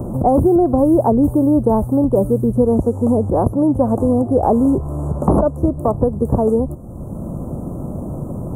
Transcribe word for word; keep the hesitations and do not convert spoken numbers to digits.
ऐसे में भाई अली के लिए जैस्मिन कैसे पीछे रह सकती हैं। जैस्मिन चाहती हैं कि अली सबसे परफेक्ट दिखाई दें।